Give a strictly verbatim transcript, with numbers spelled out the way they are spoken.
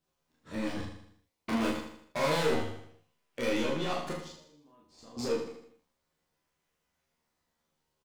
And I'm like, oh, yeah, you'll be out for seven months. I was like,